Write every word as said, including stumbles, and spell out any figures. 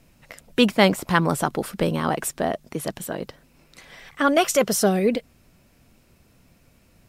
Big thanks to Pamela Supple for being our expert this episode. Our next episode